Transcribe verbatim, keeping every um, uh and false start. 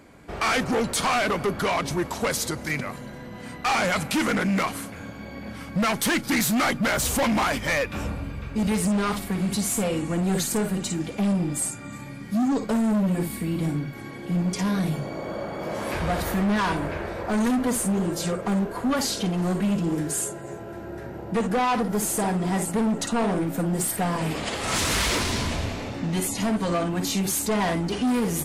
I grow tired of the gods' request, Athena. I have given enough. Now take these nightmares from my head. It is not for you to say when your servitude ends. You will earn your freedom in time. But for now, Olympus needs your unquestioning obedience. The god of the sun has been torn from the sky. This temple on which you stand is